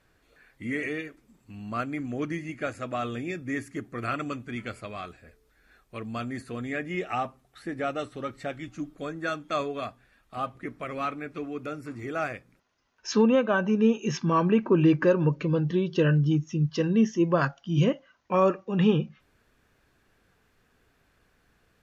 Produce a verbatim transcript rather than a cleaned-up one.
ये माननीय मोदी जी का सवाल नहीं है, देश के प्रधानमंत्री का सवाल है। और माननीय सोनिया जी, आपसे ज्यादा सुरक्षा की चूक कौन जानता होगा? आपके परिवार ने तो वो दंश झेला है। सोनिया गांधी ने इस मामले को लेकर मुख्यमंत्री चरणजीत सिंह चन्नी से बात की है और उन्हें